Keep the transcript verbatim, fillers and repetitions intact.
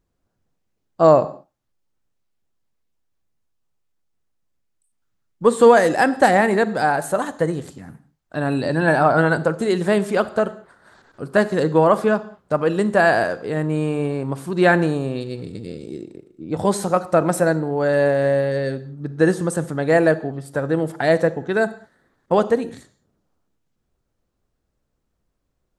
اه. بص، هو الامتع يعني ده بيبقى الصراحه التاريخ يعني. انا انا انا انت قلت لي اللي فاهم فيه اكتر، قلت لك الجغرافيا. طب اللي انت يعني المفروض يعني يخصك اكتر مثلا وبتدرسه مثلا في مجالك وبتستخدمه في حياتك وكده، هو التاريخ.